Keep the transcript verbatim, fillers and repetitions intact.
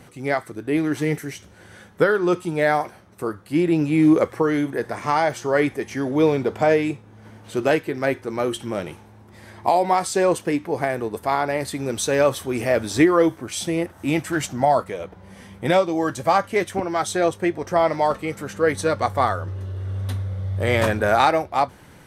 looking out for the dealer's interest. They're looking out for getting you approved at the highest rate that you're willing to pay so they can make the most money. All my salespeople handle the financing themselves. We have zero percent interest markup. In other words, if I catch one of my salespeople trying to mark interest rates up, I fire them. And uh, I don't... I,